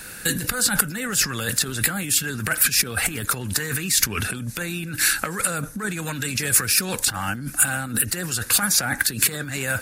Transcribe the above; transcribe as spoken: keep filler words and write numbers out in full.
The person I could nearest relate to was a guy who used to do the breakfast show here called Dave Eastwood, who'd been a, a Radio one D J for a short time, and Dave was a class act. He came here